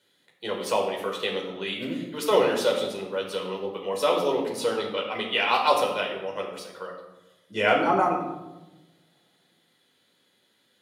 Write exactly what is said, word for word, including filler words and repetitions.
you know, we saw when he first came in the league. Mm-hmm. He was throwing interceptions in the red zone a little bit more, so that was a little concerning. But, I mean, yeah, outside of that, you're one hundred percent correct. Yeah, I'm not